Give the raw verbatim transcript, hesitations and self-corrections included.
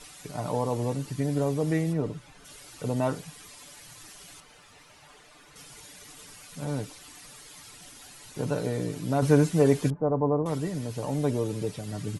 Yani o arabaların tipini biraz da beğeniyorum. Ya da mer evet. Ya da e, Mercedes'in de elektrikli arabaları var değil mi? Mesela onu da gördüm geçenlerde.